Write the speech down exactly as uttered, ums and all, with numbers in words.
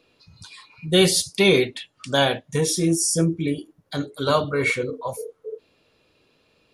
They state that this is simply an elaboration of